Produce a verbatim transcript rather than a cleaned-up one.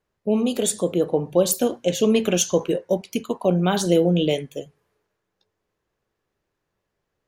Un microscopio compuesto es un microscopio óptico con más de un lente.